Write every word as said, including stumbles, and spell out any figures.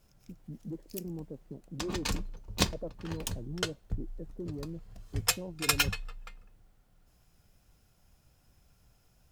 City d'expérimentation biologique appartenant à l'université estonienne des sciences de la nature.